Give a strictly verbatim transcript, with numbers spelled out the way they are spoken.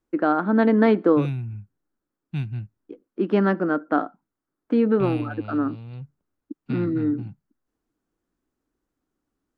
てか、離れないとうん。うんうん。いいけなくなったっていう部うー分もあるかな。ん。うんうんうん。うん。